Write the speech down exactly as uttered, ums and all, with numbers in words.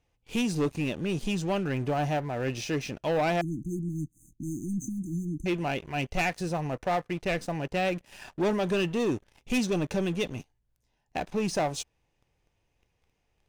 He's looking at me. He's wondering, do I have my registration? Oh, I haven't paid my, my insurance. I haven't paid my, my taxes on my property tax on my tag. What am I going to do? He's going to come and get me. That police officer